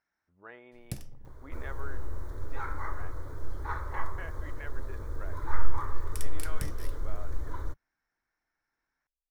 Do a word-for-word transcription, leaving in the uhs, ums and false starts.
rainy. We never didn't practice. we never didn't practice. And you know, you think about